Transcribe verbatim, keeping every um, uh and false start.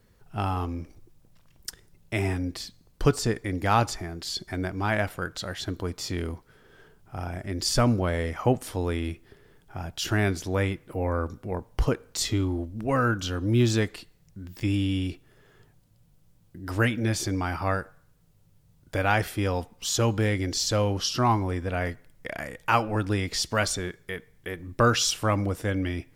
um, and puts it in God's hands, and that my efforts are simply to, uh, in some way, hopefully, uh, translate or or put to words or music the greatness in my heart that I feel so big and so strongly that I, I outwardly express it. It it bursts from within me.